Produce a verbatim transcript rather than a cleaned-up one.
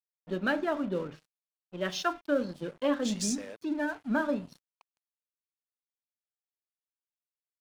de Maya Rudolph et la chanteuse de R and B Tina Marie.